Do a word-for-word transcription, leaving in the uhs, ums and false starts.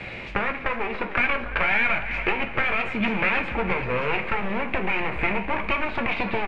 Isso, o cara, cara, ele parece demais com o Dedé, ele foi muito bem no filme, por que não substituiu